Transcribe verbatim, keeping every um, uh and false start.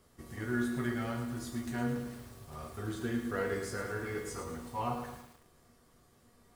The theater is putting on this weekend, uh, Thursday, Friday, Saturday at seven o'clock.